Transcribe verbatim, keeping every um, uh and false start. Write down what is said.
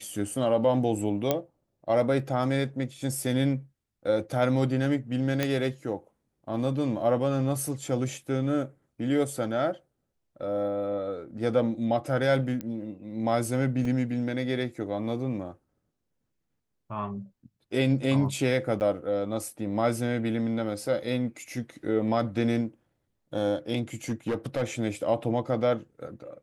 istiyorsun. Araban bozuldu. Arabayı tamir etmek için senin e, termodinamik bilmene gerek yok. Anladın mı? Arabanın nasıl çalıştığını biliyorsan eğer e, ya da materyal bil- malzeme bilimi bilmene gerek yok. Anladın mı? Tamam. En en Tamam. şeye kadar e, nasıl diyeyim, malzeme biliminde mesela en küçük e, maddenin e, en küçük yapı taşına işte atoma kadar